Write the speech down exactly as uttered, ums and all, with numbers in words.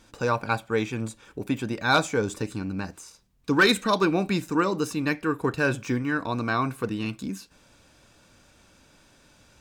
playoff aspirations will feature the Astros taking on the Mets. The Rays probably won't be thrilled to see Nectar Cortez Junior on the mound for the Yankees.